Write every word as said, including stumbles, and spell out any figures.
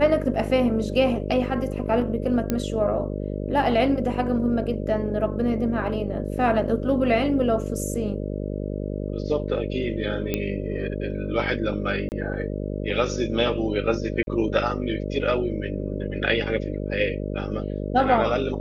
انك تبقى فاهم مش جاهل، اي حد يضحك عليك بكلمة تمشي وراه. لا، العلم ده حاجة مهمة جدا، ربنا يديمها علينا فعلا. اطلبوا العلم لو في الصين. بالظبط، اكيد يعني الواحد لما ي- يغذي دماغه ويغذي فكره، ده اهم بكتير قوي من من اي حاجه في الحياه، فاهمه؟ يعني على طبعا. الاقل